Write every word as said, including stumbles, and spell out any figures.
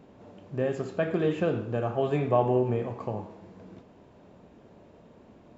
there is speculation that a housing bubble may occur